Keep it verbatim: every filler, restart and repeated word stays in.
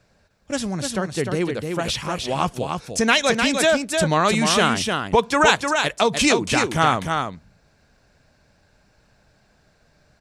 Who doesn't want to start their day with a fresh, hot waffle? waffle? Tonight, La Quinta, Quinta, tomorrow, tomorrow you shine. You shine. Book direct, Book direct at O Q dot com.